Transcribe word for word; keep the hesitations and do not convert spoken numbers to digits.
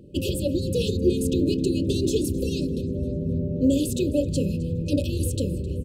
Because I want to help Master Victor avenge his friend. Master Victor and Aster